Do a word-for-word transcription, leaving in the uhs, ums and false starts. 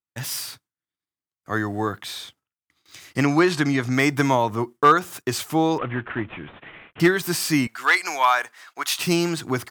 Yes, are your works. In wisdom you have made them all. The earth is full of your creatures. Here is the sea, great and wide, which teems with